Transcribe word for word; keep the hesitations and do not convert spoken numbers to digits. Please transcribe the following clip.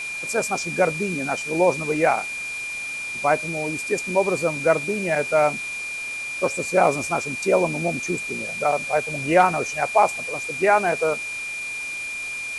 процесс нашей гордыни, нашего ложного «я». Поэтому естественным образом гордыня – это то, что связано с нашим телом, умом, чувствами. Да? Поэтому гьяна очень опасна, потому что гьяна – это